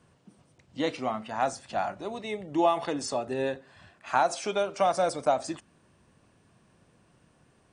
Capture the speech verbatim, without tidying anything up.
یک رو هم که حذف کرده بودیم، دو هم خیلی ساده حذف شده چون اصلا اسم تفصیل